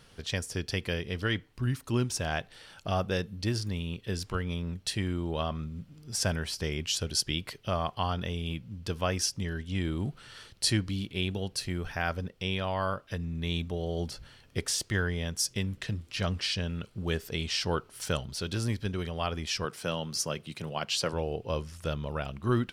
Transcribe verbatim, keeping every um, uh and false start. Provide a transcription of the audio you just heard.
a chance to take a, a very brief glimpse at uh, that Disney is bringing to um, center stage, so to speak, uh, on a device near you to be able to have an A R-enabled experience in conjunction with a short film. So Disney's been doing a lot of these short films, like you can watch several of them around Groot